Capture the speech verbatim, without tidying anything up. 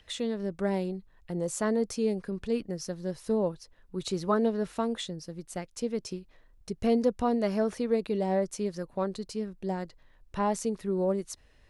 action of the brain and the sanity and completeness of the thought, which is one of the functions of its activity, depend upon the healthy regularity of the quantity of blood passing through all its